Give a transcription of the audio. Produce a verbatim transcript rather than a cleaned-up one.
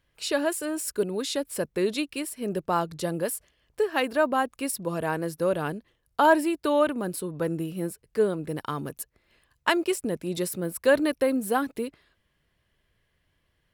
شاہس ٲس کُنوُہ شیتھ ستتأجی کِس ہند پٲکِ جنگس تہٕ حیدرآباد کِس بحرانس دوران عارضی طور منصوبہٕ بندی ہنٛز کٲم دِنہٕ آمٕژ، امہ کِس نٔتیٖجس منٛز کٔر نہٕ تٔمۍ زانٛہہ تہِ۔